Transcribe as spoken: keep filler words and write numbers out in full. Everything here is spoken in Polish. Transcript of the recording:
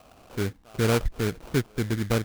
Wszyscy, teraz wszyscy byli bardzo